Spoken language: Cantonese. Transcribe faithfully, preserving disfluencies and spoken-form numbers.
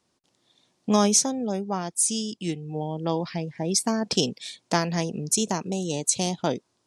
外甥女話知源禾路係喺沙田，但係唔知搭咩野車去